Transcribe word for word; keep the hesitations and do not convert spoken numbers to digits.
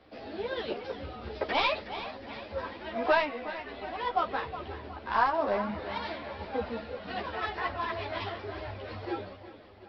Quoi? Ah ouais.